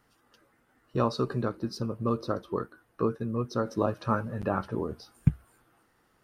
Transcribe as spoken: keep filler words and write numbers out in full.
He also conducted some of Mozart's work, both in Mozart's lifetime and afterwards.